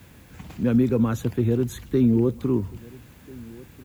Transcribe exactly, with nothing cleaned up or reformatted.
Minha amiga Márcia Ferreira disse que tem outro